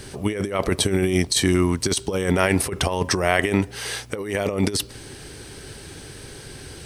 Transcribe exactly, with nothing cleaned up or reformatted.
We had the opportunity to display a nine-foot-tall dragon that we had on display.